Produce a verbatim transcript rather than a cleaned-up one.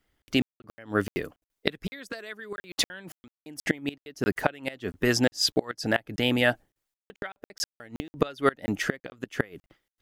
fifty milligram review. It appears that everywhere you turn, from mainstream media to the cutting edge of business, sports, and academia, nootropics are a new buzzword and trick of the trade.